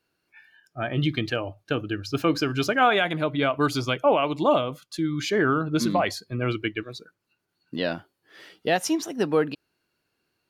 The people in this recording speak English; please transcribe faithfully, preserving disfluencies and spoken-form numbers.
Uh, and you can tell tell the difference. The folks that were just like, oh, yeah, I can help you out versus like, oh, I would love to share this mm. advice. And there's a big difference there. Yeah. Yeah, it seems like the board game